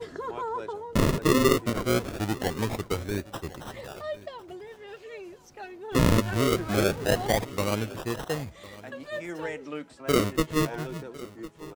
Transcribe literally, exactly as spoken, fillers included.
My pleasure. Comment ça peut aller? I can't believe everything that's going on. And you, you read Luke's letter. Luke, that was a beautiful